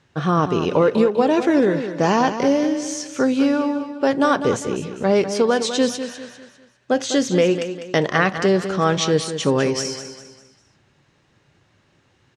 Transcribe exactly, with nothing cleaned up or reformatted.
a hobby, or you know, whatever that is for you, but not busy, right? So let's just let's just make an active, conscious choice